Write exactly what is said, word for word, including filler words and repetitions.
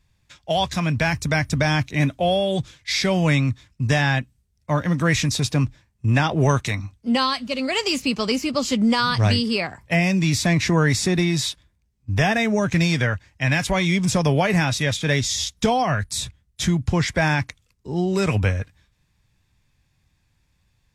all coming back to back to back and all showing that our immigration system not working. Not getting rid of these people. These people should not right. be here. And these sanctuary cities, that ain't working either. And that's why you even saw the White House yesterday start to push back a little bit.